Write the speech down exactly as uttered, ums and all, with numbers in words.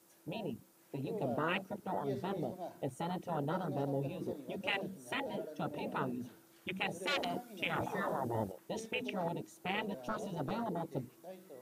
meaning that you can buy crypto on Venmo and send it to another Venmo user. You can send it to a PayPal user. You can send it to your hardware wallet. This feature would expand the choices available to